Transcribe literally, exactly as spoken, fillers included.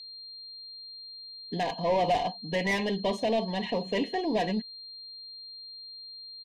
لا، هو بقى بنعمل بصلة بملح وفلفل وبعدين